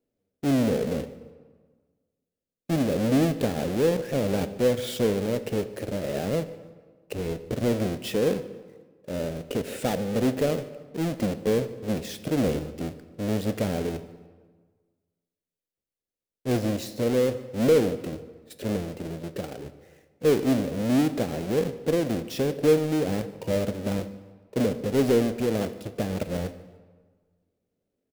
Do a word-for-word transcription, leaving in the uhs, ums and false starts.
il nome. Il muntaio è la persona che crea, che produce, eh, che fabbrica un tipo di strumenti musicali. Esistono molti strumenti musicali e il muntaio produce quelli a corda, come per esempio la chitarra.